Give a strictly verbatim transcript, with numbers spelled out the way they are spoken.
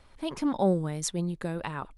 Thank them always when you go out.